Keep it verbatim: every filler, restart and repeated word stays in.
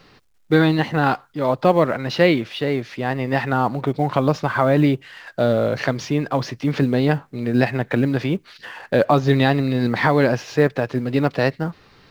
بما ان احنا يعتبر انا شايف شايف يعني ان احنا ممكن يكون خلصنا حوالي آه، خمسين او ستين في المية من اللي احنا اتكلمنا فيه. آه، قصدي يعني من المحاور الاساسية بتاعت المدينة بتاعتنا.